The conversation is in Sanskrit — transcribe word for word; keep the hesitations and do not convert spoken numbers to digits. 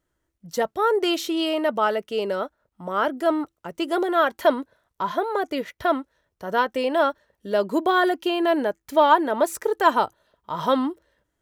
जपान्देशीयेन बालकेन मार्गम् अतिगमनार्थम् अहम् अतिष्ठम् तदा तेन लघुबालकेन नत्वा नमस्कृतः। अहं